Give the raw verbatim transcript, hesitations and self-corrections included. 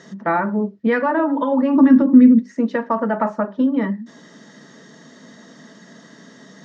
Trago. E agora alguém comentou comigo que sentia falta da paçoquinha.